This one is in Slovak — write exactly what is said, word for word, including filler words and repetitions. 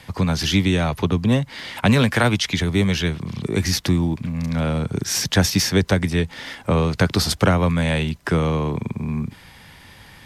ako nás živia a podobne. A nielen kravičky, že vieme, že existujú časti sveta, kde takto sa správame aj k